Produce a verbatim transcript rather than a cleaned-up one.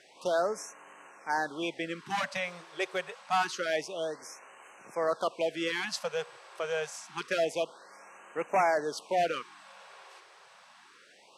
tells, and we've been importing liquid pasteurized eggs for a couple of years for the, for the hotels that require this product.